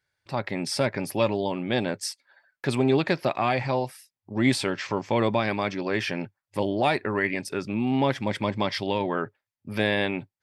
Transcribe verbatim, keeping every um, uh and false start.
talking seconds, let alone minutes. Because when you look at the eye health research for photobiomodulation, the light irradiance is much, much, much, much lower than